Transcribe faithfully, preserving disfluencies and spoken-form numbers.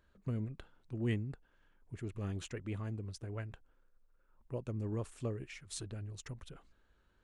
moment, the wind, which was blowing straight behind them as they went, brought them the rough flourish of Sir Daniel's trumpeter.